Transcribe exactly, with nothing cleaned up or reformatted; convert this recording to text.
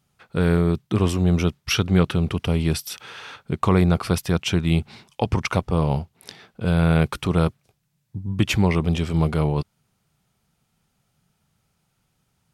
Rozumiem, że przedmiotem tutaj jest kolejna kwestia, czyli oprócz K P O, które być może będzie wymagało